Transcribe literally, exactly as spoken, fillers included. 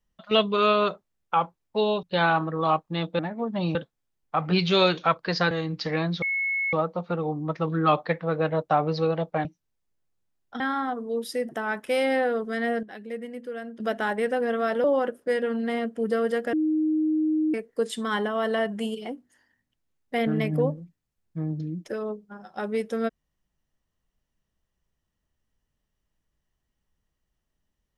मतलब अ, आपको क्या मतलब आपने पहना है कोई नहीं? अभी जो आपके साथ इंसिडेंस हुआ तो फिर वो मतलब लॉकेट वगैरह ताबीज वगैरह पहन? हाँ, वो उसे ताके मैंने अगले दिन ही तुरंत बता दिया था घर वालों, और फिर उनने पूजा वूजा करके कुछ माला वाला दी है पहनने हम्म को। हम्म हम्म। तो अभी तो मैं